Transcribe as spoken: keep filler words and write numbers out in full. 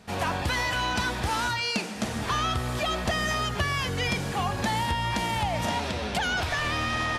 Davvero la puoi, occhio te lo vedi con me, con me.